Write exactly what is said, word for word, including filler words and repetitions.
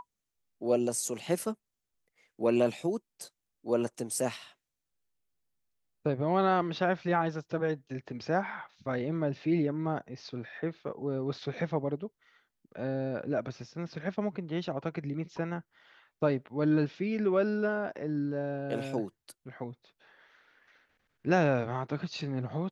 ولا السلحفة ولا الحوت ولا التمساح؟ طيب هو انا مش عارف ليه عايز استبعد التمساح، فيا اما الفيل يا اما السلحفة و- والسلحفة برضو. آه لا بس السنة السلحفة ممكن تعيش اعتقد لمية سنة. طيب ولا الفيل ولا ال- آه، الحوت. الحوت. لا لا ما اعتقدش ان الحوت